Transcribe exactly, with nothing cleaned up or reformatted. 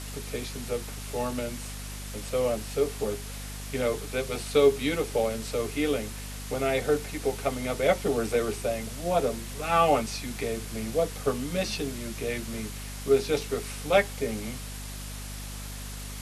expectations of performance, and so on and so forth, you know, that was so beautiful and so healing. When I heard people coming up afterwards, they were saying, what allowance you gave me, what permission you gave me. It was just reflecting